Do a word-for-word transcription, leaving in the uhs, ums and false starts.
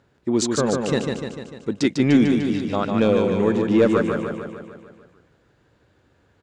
It was Colonel Kent, but Dick knew that he did not know, nor did he ever know.